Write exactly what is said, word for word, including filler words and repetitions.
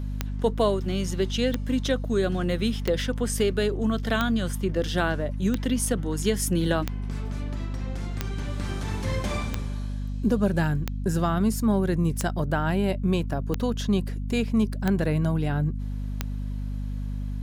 Popoldne in zvečer pričakujemo nevihte, še posebej v notranjosti države. Jutri se bo zjasnilo. Dober dan, z vami smo urednica oddaje Meta Potočnik, tehnik Andrej Novljan.